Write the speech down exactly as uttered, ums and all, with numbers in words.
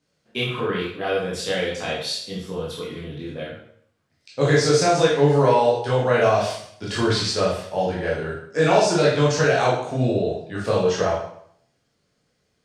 inquiry rather than stereotypes influence what you're going to do there. Okay, so it sounds like overall, don't write off the touristy stuff altogether. And also, like, don't try to out-cool your fellow trout.